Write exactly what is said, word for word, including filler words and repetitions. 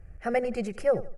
How many did you kill?